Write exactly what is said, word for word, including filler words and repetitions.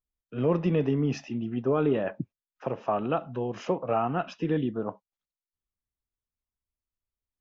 L'ordine dei misti individuali è: farfalla, dorso, rana, stile libero.